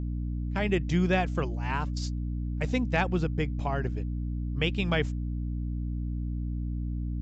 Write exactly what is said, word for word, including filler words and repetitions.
kind of do that for laughs. I think that was a big part of it. Making my